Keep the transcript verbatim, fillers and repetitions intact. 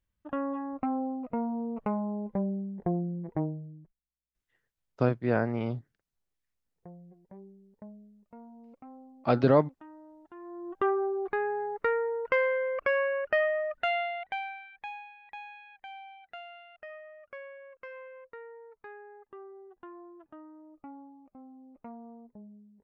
طيب يعني اضرب.